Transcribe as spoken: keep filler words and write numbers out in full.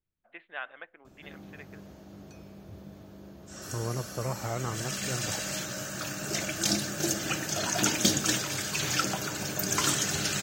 حدثني عن اماكن واديني امثله كده. هو انا بصراحه انا عن نفسي انا بحب